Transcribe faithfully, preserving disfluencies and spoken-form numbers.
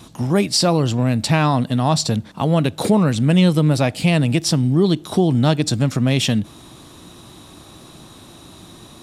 great sellers were in town in Austin, I wanted to corner as many of them as I can and get some really cool nuggets of information.